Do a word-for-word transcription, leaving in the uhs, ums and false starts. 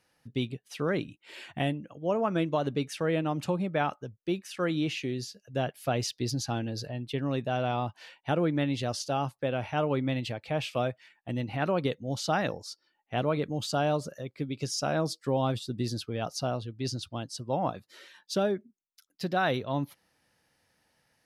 big three. And what do I mean by the big three? And I'm talking about the big three issues that face business owners. And generally that are, how do we manage our staff better? How do we manage our cash flow? And then how do I get more sales? How do I get more sales? It could, because sales drives the business. Without sales, your business won't survive. So today I'm